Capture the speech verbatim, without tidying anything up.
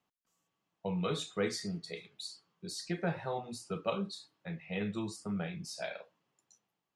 On most racing teams, the skipper helms the boat and handles the mainsail.